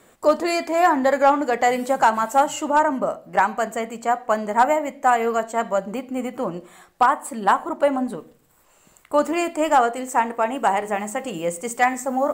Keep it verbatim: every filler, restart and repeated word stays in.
कोथळी येथे अंडरग्राउंड गटारींच्या कामाचा शुभारंभ। ग्रामपंचायतीच्या पंधराव्या वित्त आयोगाच्या बंधित निधीतून पाच लाख रुपये मंजूर। कोथळी येथे गावातील सांडपाणी बाहेर जाण्यासाठी एसटी स्टँड समोर